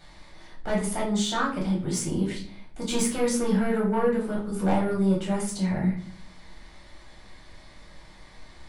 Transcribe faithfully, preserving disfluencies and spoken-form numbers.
By the sudden shock it had received, that she scarcely heard a word of what was latterly addressed to her.